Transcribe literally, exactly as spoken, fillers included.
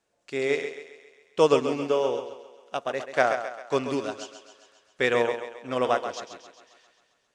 que todo el mundo aparezca con dudas, pero no lo va a conseguir.